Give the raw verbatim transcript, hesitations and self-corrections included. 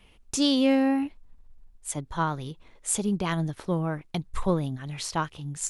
"Dear," said Polly, sitting down on the floor and pulling on her stockings.